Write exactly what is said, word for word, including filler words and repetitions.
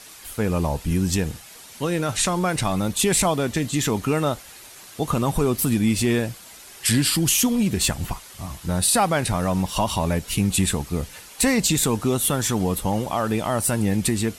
费了老鼻子劲了。所以呢，上半场呢介绍的这几首歌呢，我可能会有自己的一些直抒胸臆的想法啊。那下半场让我们好好来听几首歌，这几首歌算是我从二零二三年这些